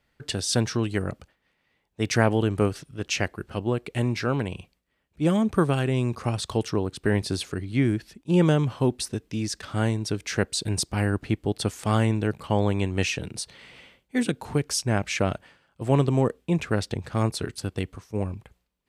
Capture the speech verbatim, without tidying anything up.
to Central Europe. They traveled in both the Czech Republic and Germany. Beyond providing cross-cultural experiences for youth, E M M hopes that these kinds of trips inspire people to find their calling in missions. Here's a quick snapshot of one of the more interesting concerts that they performed.